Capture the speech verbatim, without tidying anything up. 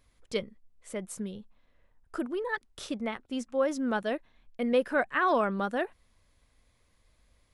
"Captain," said Smee, "could we not kidnap these boys' mother and make her our mother?"